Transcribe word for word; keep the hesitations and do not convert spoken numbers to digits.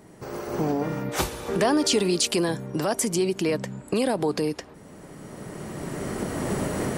О. Дана Червичкина, двадцать девять лет, не работает.